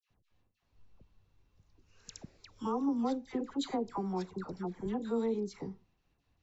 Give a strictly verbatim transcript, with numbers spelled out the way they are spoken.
Мама может переключать помощников, например, говорите.